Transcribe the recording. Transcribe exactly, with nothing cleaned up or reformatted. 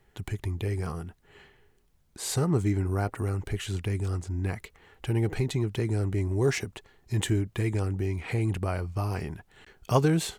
depicting Dagon. Some have even wrapped around pictures of Dagon's neck, turning a painting of Dagon being worshipped into Dagon being hanged by a vine. Others